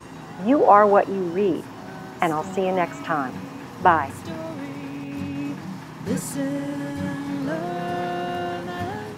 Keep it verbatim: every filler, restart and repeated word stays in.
You are what you read, and I'll see you next time. Bye.